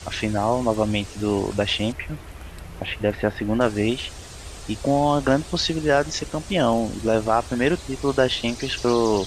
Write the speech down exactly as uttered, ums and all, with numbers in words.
a final novamente do, da Champions. Acho que deve ser a segunda vez. E com a grande possibilidade de ser campeão. Levar o primeiro título da Champions pro,